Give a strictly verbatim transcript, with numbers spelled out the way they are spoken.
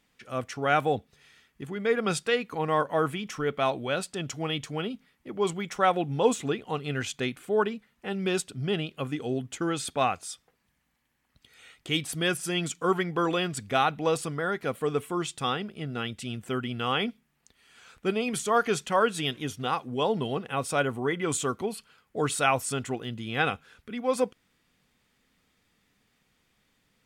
of travel. If we made a mistake on our R V trip out west in twenty twenty, it was we traveled mostly on Interstate forty and missed many of the old tourist spots. Kate Smith sings Irving Berlin's God Bless America for the first time in nineteen thirty-nine. The name Sarkis Tarzian is not well known outside of radio circles or South Central Indiana, but he was a